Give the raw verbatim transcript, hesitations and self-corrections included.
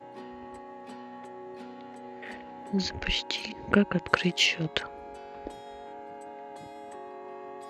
Запусти как открыть счет.